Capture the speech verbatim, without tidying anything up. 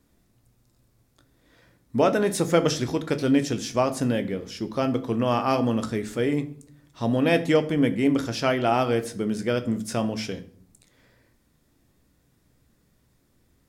בעוד אני צופה בשליחות קטלנית של שוורצנגר, שהוקרן בקולנוע ארמון החיפאי, המוני אתיופים מגיעים בחשאי לארץ במסגרת מבצע משה.